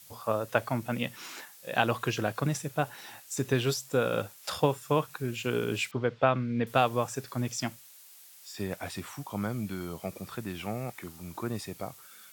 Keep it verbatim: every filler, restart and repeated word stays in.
pour euh, t'accompagner. Alors que je la connaissais pas. C'était juste euh, trop fort que je je pouvais pas ne pas avoir cette connexion. C'est assez fou quand même de rencontrer des gens que vous ne connaissez pas,